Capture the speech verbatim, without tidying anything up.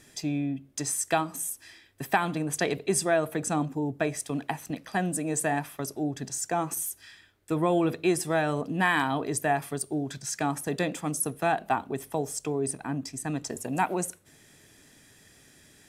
to discuss. The founding of the State of Israel, for example, based on ethnic cleansing, is there for us all to discuss. The role of Israel now is there for us all to discuss, so don't try and subvert that with false stories of anti-Semitism. That was